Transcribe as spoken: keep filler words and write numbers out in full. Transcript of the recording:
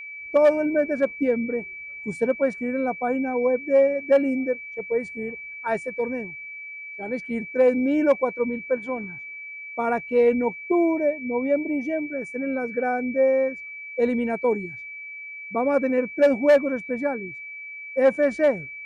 todo el mes de septiembre, usted le puede inscribir en la página web de, del INDER, se puede inscribir a este torneo. Se van a inscribir tres mil o cuatro mil personas para que en octubre, noviembre y diciembre estén en las grandes eliminatorias. Vamos a tener tres juegos especiales. F C,